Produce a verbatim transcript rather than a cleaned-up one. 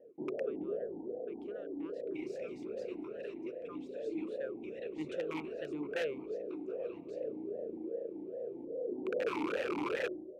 My daughter, I cannot ask you for something that promises you so until I do pay.